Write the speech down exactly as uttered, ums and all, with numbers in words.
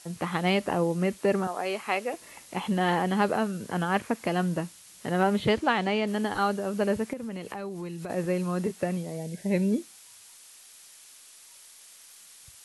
امتحانات او ميد ترم او اي حاجه، احنا انا هبقى م- انا عارفه الكلام ده. انا بقى مش هيطلع عينيا ان انا اقعد افضل اذاكر من الاول بقى زي المواد التانية، يعني فاهمني.